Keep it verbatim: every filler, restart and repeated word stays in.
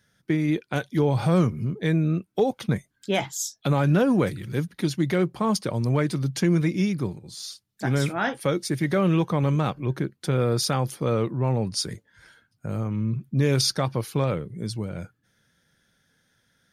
be at your home in Orkney. Yes. And I know where you live because we go past it on the way to the Tomb of the Eagles. That's you know, right. Folks, if you go and look on a map, look at uh, South uh, Ronaldsay, um, near Scupper Flow is where